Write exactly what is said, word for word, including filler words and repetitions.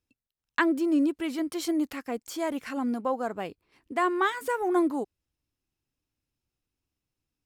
आं दिनैनि प्रेजेन्टेशननि थाखाय थियारि खालामनो बावगारबाय। दा मा जाबावनांगौ?